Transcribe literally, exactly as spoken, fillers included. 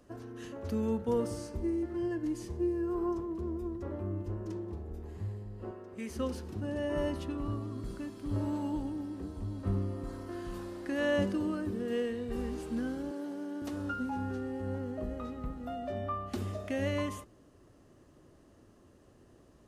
tu posible visión y sospecho que tú, que tú eres nadie, que es